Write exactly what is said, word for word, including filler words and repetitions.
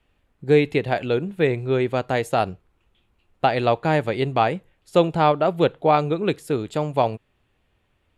gây thiệt hại lớn về người và tài sản. Tại Lào Cai và Yên Bái, sông Thao đã vượt qua ngưỡng lịch sử trong vòng